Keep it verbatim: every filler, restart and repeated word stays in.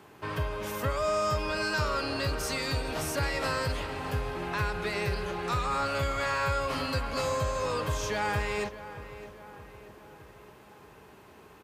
From London to Taiwan, I've been all around the globe trying